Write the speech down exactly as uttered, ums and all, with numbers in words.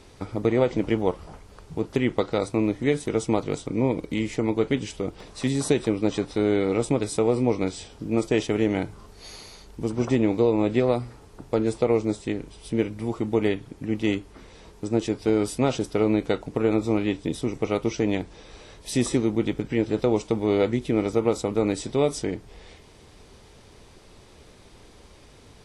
обогревательный прибор. Вот три пока основных версии рассматриваются. Ну, и еще могу отметить, что в связи с этим, значит, рассматривается возможность в настоящее время возбуждения уголовного дела по неосторожности, смерть двух и более людей. Значит, с нашей стороны, как Управление надзорной деятельности службы пожаротушения, все силы были предприняты для того, чтобы объективно разобраться в данной ситуации.